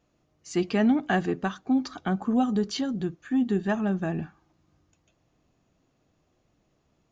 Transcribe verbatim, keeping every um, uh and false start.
Ces canons avaient par contre un couloir de tir de plus de vers l'aval.